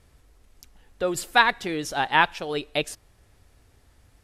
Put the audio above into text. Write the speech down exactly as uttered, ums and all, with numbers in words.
those factors are actually ex